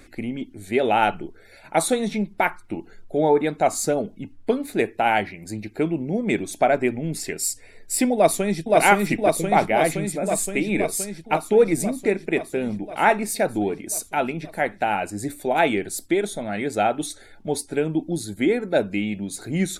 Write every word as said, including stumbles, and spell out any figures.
crime velado. Ações de impacto, com a orientação e panfletagens indicando números para denúncias, simulações de tráfico com bagagens nas esteiras, atores interpretando aliciadores, além de cartazes e flyers personalizados mostrando os verdadeiros riscos